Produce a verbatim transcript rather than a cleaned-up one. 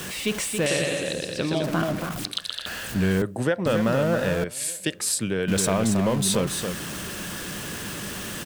fixe euh, ce montant? Le gouvernement euh, fixe le, le, le salaire minimum seul.